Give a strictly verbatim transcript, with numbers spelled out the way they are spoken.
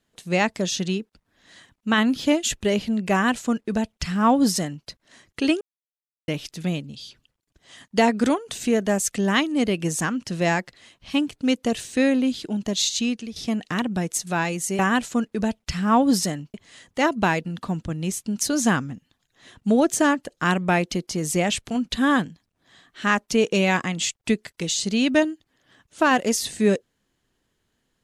Werke schrieb. Manche sprechen gar von über tausend. Klingt recht wenig. Der Grund für das kleinere Gesamtwerk hängt mit der völlig unterschiedlichen Arbeitsweise von über tausend der beiden Komponisten zusammen. Mozart arbeitete sehr spontan. Hatte er ein Stück geschrieben, war es für